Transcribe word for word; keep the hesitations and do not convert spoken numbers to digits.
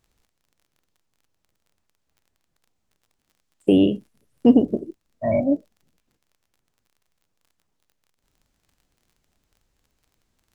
Sí. A ver.